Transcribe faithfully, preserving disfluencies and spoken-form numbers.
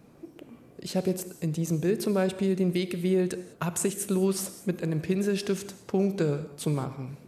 Ich habe jetzt in diesem Bild zum Beispiel den Weg gewählt, absichtslos mit einem Pinselstift Punkte zu machen.